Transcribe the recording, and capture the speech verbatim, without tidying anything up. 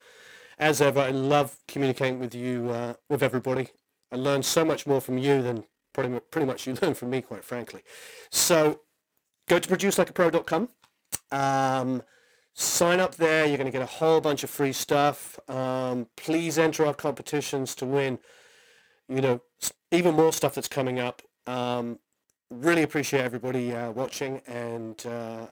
As ever, I love communicating with you, uh, with everybody. I learn so much more from you than pretty much, pretty much you learn from me, quite frankly. So go to produce like a pro dot com. Um, sign up there. You're going to get a whole bunch of free stuff. Um, please enter our competitions to win, you know, even more stuff that's coming up. Um, really appreciate everybody uh, watching, and uh,